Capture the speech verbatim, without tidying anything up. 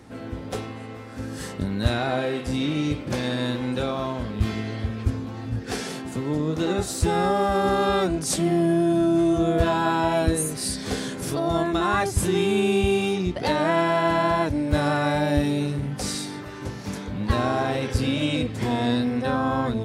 and I depend on you for the sun to rise, for my sleep at night, and I depend on you.